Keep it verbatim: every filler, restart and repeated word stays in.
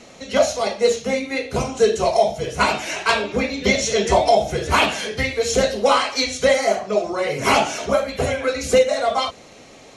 Just like this, David comes into office, huh? And when he gets into office, huh? David says, why is there no rain? Huh? Well, we can't really say that about